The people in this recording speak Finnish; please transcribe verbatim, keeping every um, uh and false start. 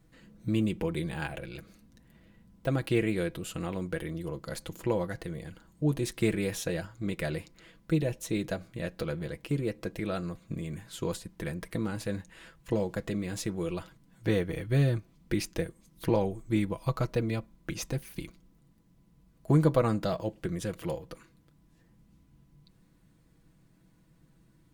Minipodin äärelle. Tämä kirjoitus on alun perin julkaistu Flow Academian uutiskirjeessä ja mikäli pidät siitä ja et ole vielä kirjettä tilannut, niin suosittelen tekemään sen Flow Academian sivuilla double-u double-u double-u piste flow academia piste f i. Kuinka parantaa oppimisen flowta?